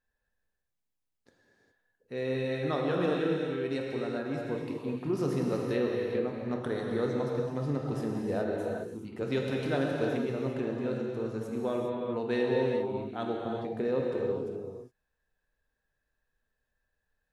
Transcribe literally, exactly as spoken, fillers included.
Eh, no, yo, mira, yo me iría por la nariz porque incluso siendo ateo, que no, no cree en Dios, más que más una cuestión de ideales políticas. Yo tranquilamente puedo decir, mira, no creo en Dios, entonces igual lo bebo y hago como que creo, pero